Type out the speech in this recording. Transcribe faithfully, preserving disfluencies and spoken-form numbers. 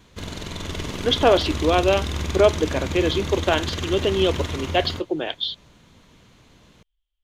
No estava situada prop de carreteres importants i no tenia oportunitats de comerç.